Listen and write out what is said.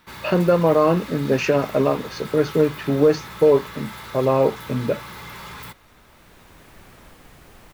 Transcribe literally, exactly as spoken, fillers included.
Pandamaran in the Shah Alam Expressway to Westport in Palau in the